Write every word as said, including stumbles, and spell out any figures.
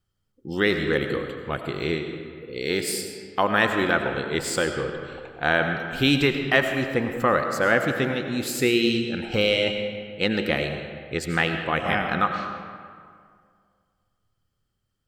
really, really good. Like it, it it's on every level. It is so good. Um, he did everything for it. So everything that you see and hear in the game is made by him. And I,